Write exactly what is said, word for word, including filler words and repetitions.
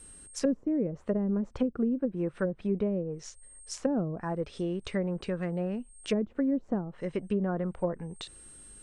So serious that I must take leave of you for a few days. So, added he, turning to Renée, judge for yourself if it be not important.